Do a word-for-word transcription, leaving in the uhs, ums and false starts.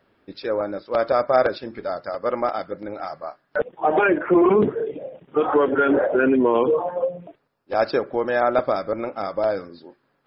cewa natsuwa ta fara shimfiɗa tabarma a birnin Aba. Ya ce komai ya lafa a birnin Aba yanzu.